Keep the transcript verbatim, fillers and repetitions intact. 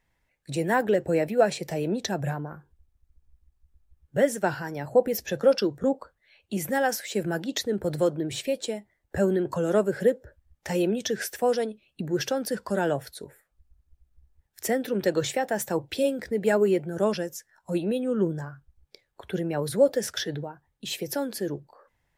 gdzie nagle pojawiła się tajemnicza brama. Bez wahania chłopiec przekroczył próg i znalazł się w magicznym podwodnym świecie, pełnym kolorowych ryb, tajemniczych stworzeń i błyszczących koralowców. W centrum tego świata stał piękny biały jednorożec o imieniu Luna, który miał złote skrzydła i świecący róg.